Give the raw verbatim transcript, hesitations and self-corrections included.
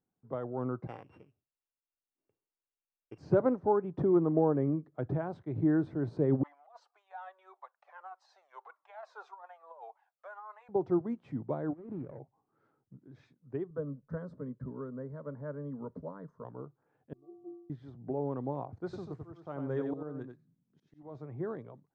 by Werner Thompson. At seven forty-two in the morning, Itasca hears her say, "We must be on you, but cannot see you, but gas is running low. Been unable to reach you by radio." They've been transmitting to her, and they haven't had any reply from her, and she's just blowing them off. This is the first time they learned that she wasn't hearing them.